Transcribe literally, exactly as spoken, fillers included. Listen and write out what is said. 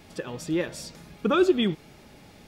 to L C S. For those of you